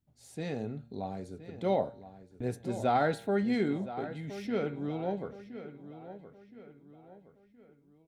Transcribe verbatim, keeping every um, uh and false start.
Sin lies at the door. This desires for you, but you should rule over.